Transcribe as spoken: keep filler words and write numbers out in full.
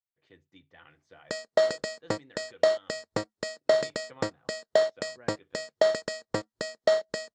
kids deep down inside. Doesn't mean they're a good mom. I mean, come on now. So, right. Good thing.